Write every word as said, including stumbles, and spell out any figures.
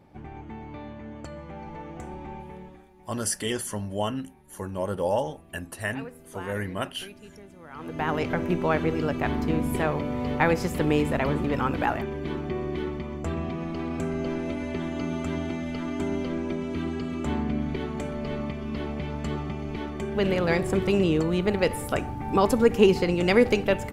On a scale from one for not at all and ten for very much. Three teachers who were on the ballet are people I really look up to, so I was just amazed that I was even on the ballet. When they learn something new, even if it's like multiplication, you never think that's